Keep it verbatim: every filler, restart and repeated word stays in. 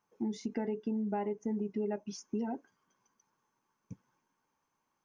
Musikarekin baretzen dituela piztiak?